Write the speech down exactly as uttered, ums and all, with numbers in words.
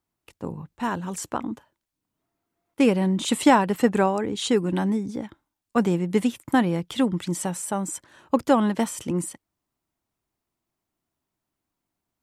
och pärlhalsband. Det är den tjugofjärde februari tjugohundranio och det vi bevittnar är kronprinsessans och Daniel Westlings